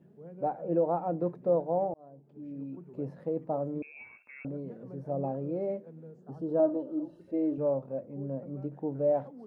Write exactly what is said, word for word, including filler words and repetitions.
Bah, il aura un doctorant euh, qui, qui serait parmi mes- ses salariés. Et si jamais il fait genre une, une découverte